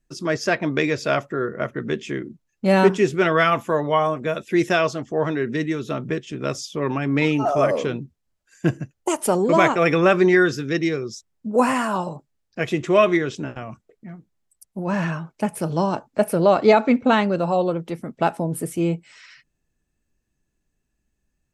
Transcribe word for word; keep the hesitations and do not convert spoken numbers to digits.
It's my second biggest after after BitChute. Yeah. BitChute's been around for a while. I've got three thousand four hundred videos on BitChute. That's sort of my main Whoa. collection. That's a Go lot. Go back like eleven years of videos. Wow. Actually, twelve years now. Yeah. Wow. That's a lot. That's a lot. Yeah, I've been playing with a whole lot of different platforms this year.